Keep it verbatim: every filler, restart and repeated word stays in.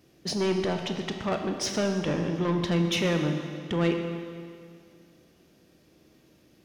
It was named after the department's founder and longtime chairman, Dwight